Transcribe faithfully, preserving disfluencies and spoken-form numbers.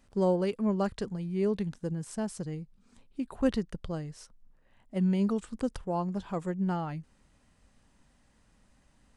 Slowly and reluctantly yielding to the necessity, he quitted the place, and mingled with the throng that hovered nigh.